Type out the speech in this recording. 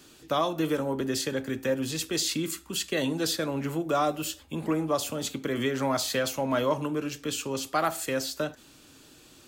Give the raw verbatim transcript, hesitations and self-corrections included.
Tal deverão obedecer a critérios específicos que ainda serão divulgados, incluindo ações que prevejam acesso ao maior número de pessoas para a festa.